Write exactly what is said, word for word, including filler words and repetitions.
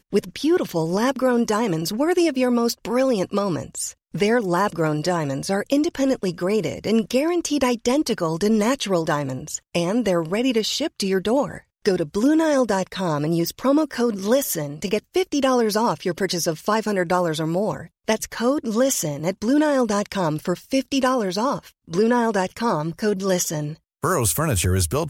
with beautiful lab-grown diamonds worthy of your most brilliant moments. Their lab-grown diamonds are independently graded and guaranteed identical to natural diamonds, and they're ready to ship to your door. Go to Blue Nile dot com and use promo code LISTEN to get fifty dollars off your purchase of five hundred dollars or more. That's code LISTEN at Blue Nile dot com for fifty dollars off. Blue Nile dot com, code LISTEN. Burrow's furniture is built